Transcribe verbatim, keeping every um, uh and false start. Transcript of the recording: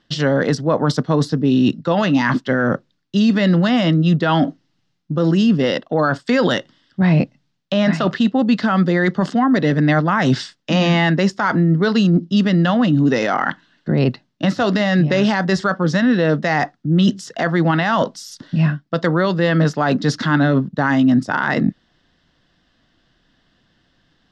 is what we're supposed to be going after, even when you don't believe it or feel it. Right. And right. so people become very performative in their life, and they stop really even knowing who they are. Agreed. And so then yeah. they have this representative that meets everyone else. Yeah. But the real them is like just kind of dying inside.